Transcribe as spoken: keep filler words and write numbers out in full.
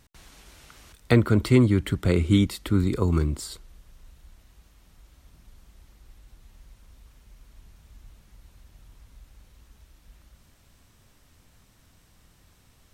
and continue to pay heed to the omens.